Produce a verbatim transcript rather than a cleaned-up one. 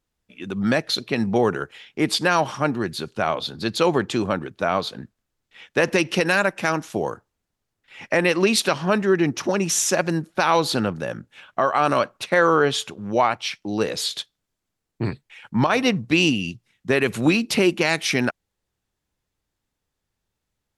the Mexican border, it's now hundreds of thousands. It's over two hundred thousand that they cannot account for. And at least one hundred twenty-seven thousand of them are on a terrorist watch list. Hmm. Might it be that if we take action